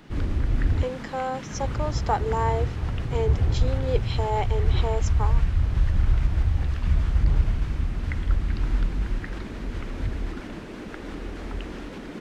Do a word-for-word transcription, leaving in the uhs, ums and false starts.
Anchor, Circles dot life, and Jean Yip Hair and Hair Spa.